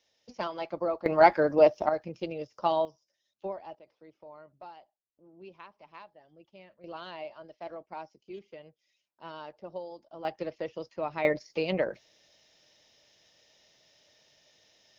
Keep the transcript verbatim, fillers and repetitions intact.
sound like a broken record with our continuous calls for ethics reform, but we have to have them. We can't rely on the federal prosecution uh, to hold elected officials to a higher standard.